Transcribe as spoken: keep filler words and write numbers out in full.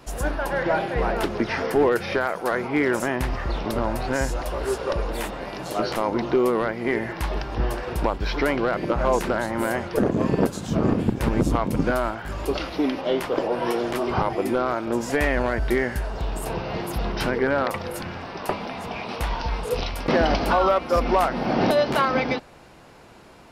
sixty-four shot right here, man. You know what I'm saying? That's how we do it right here. About to string wrap the whole thing, man. And we pop it down. Pop it down, new van right there. Check it out. Yeah, hold up the block.